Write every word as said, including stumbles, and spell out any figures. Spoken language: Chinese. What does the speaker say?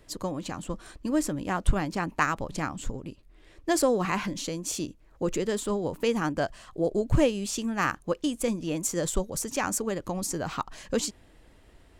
就跟我讲说，你为什么要突然这样 double 这样处理？那时候我还很生气，我觉得说我非常的我无愧于心啦，我义正言辞的说我是这样是为了公司的好，尤其